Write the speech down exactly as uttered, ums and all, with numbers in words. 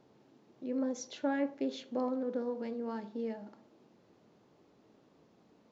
YOU must Try Fish Ball Noodles when YOU Are here